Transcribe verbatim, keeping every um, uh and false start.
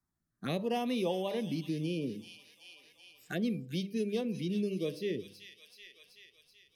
아브라함이 여호와를 믿으니, 아니 믿으면 믿는 거지